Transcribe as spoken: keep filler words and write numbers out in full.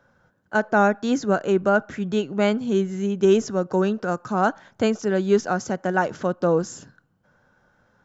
authorities were able predict when hazy days were going to occur thanks to the use of satellite photos